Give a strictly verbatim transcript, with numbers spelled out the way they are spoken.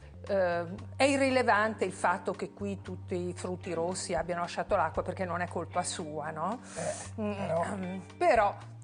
Eh, è irrilevante il fatto che qui tutti i frutti rossi abbiano lasciato l'acqua perché non è colpa sua, no? Eh, però... Mm, però